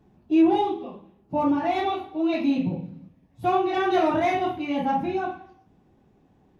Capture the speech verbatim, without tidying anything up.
y juntos formaremos un equipo. Son grandes los retos y desafíos